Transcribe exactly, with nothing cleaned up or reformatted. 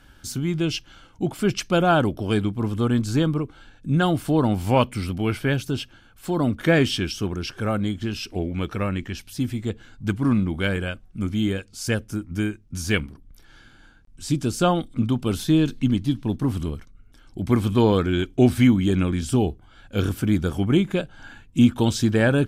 recebidas, o que fez disparar o correio do provedor em dezembro. Não foram votos de boas festas, foram queixas sobre as crónicas, ou uma crónica específica, de Bruno Nogueira, no dia sete de dezembro. Citação do parecer emitido pelo provedor. O provedor ouviu e analisou a referida rubrica e considera